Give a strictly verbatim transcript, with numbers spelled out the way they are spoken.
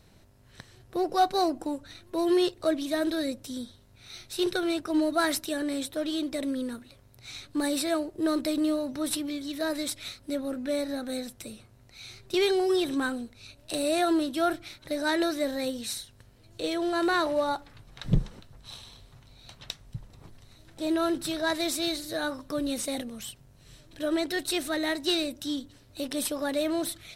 Pouco a pouco voume olvidando de ti. Síntome como Bastia na historia interminable, mais eu non teño posibilidades de volver a verte. Tiven un irmán e é o mellor regalo de Reis. É unha mágoa que non chegadeses a coñecervos. Prometo che falarlle de ti e que xogaremos